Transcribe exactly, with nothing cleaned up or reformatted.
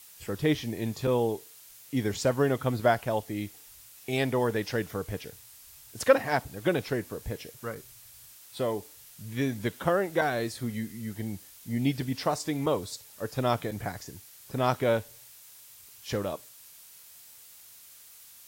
rotation until either Severino comes back healthy and or they trade for a pitcher. It's going to happen. They're going to trade for a pitcher. Right. So the the current guys who you, you can you need to be trusting most are Tanaka and Paxton. Tanaka showed up.